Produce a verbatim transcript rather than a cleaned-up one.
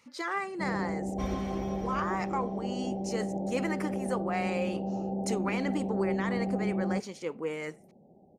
Vaginas. Why are we just giving the cookies away to random people we're not in a committed relationship with?